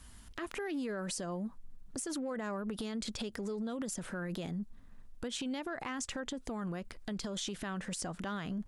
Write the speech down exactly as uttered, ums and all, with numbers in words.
After a year or so, Missus Wardour began to take a little notice of her again, but she never asked her to Thornwick until she found herself dying.